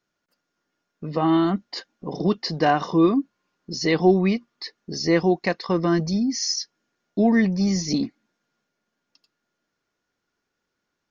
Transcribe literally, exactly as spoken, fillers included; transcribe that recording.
vingt route d'Arreux, zéro huit, zéro quatre-vingt-dix Houldizy